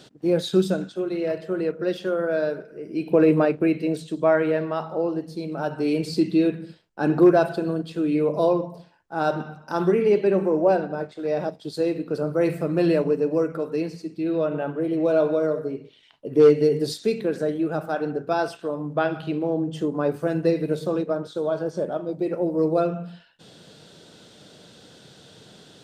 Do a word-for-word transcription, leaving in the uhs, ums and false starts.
Dear Susan, truly, uh, truly a pleasure. Uh, equally, my greetings to Barry, Emma, all the team at the Institute, and good afternoon to you all. Um, I'm really a bit overwhelmed, actually, I have to say, because I'm very familiar with the work of the Institute, and I'm really well aware of the the, the, the speakers that you have had in the past, from Ban Ki-moon to my friend David O'Sullivan. So as I said, I'm a bit overwhelmed.